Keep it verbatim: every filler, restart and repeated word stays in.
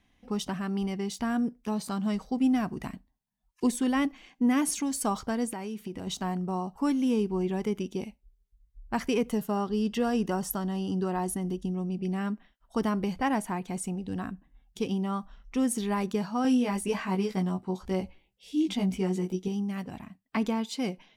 پشت هم می نوشتم داستانهای خوبی نبودن. اصولاً نثر و ساختار ضعیفی داشتن با کلی عیب و ایراد دیگه. وقتی اتفاقی جایی داستانهای این دور از زندگیم رو می بینم، خودم بهتر از هر کسی می دونم که اینا جز رگه هایی از یه حریق ناپخته هیچ امتیاز دیگه ای ندارن. اگرچه